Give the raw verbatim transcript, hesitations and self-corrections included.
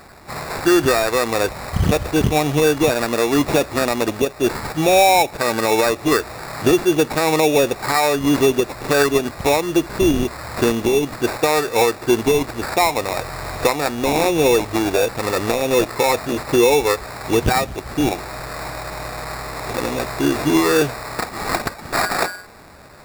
screwdriver. I'm going to set this one here again, and I'm going to reach up here and I'm going to get this small terminal right here. This is a terminal where the power usually gets carried in from the key to engage the start or to engage the solenoid. So I'm going to manually do this. I'm going to manually cross these two over without the key. Putting it through here.